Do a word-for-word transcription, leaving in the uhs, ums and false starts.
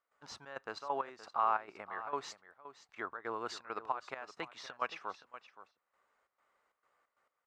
Smith. As always, I am your host. If you're a regular listener to the podcast, thank you so much for